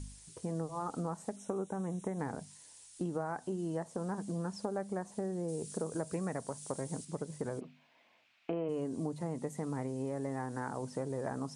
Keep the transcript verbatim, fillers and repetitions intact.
que no, no hace absolutamente nada y va y hace una, una sola clase de, la primera pues por ejemplo, por decir algo, eh, mucha gente se marea, le da náuseas, le da no sé